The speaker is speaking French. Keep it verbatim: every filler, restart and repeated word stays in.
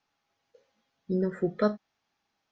Il n'en faut pas